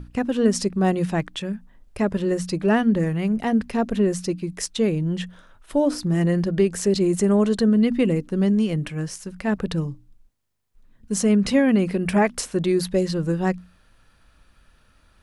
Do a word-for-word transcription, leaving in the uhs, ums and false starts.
capitalistic manufacture, capitalistic landowning, and capitalistic exchange force men into big cities in order to manipulate them in the interests of capital. The same tyranny contracts the due space of the fact